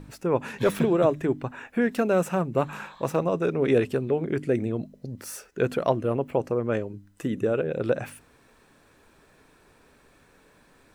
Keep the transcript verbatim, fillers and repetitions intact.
Det var. Jag förlorar alltihopa. Hur kan det ens hända? Och sen hade nog Erik en lång utläggning om odds. Jag tror aldrig han har pratat med mig om tidigare eller efter.